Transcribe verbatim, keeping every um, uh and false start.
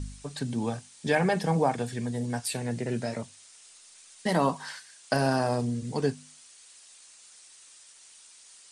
tutte e due. Generalmente non guardo film di animazione, a dire il vero, però ehm, ho detto